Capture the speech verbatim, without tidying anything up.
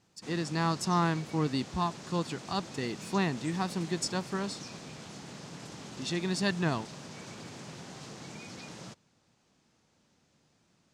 It is now time for the pop culture update. Flan, do you have some good stuff for us? He's shaking his head no.